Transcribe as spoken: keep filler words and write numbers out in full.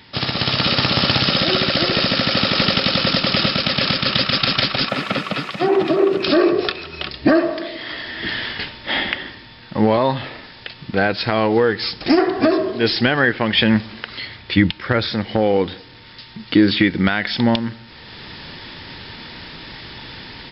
Well, that's how it works. This, this memory function, if you press and hold, gives you the maximum